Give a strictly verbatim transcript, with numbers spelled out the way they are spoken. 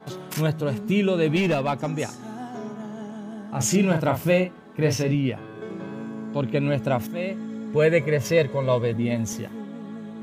nuestro estilo de vida va a cambiar. Así nuestra fe crecería, porque nuestra fe puede crecer con la obediencia.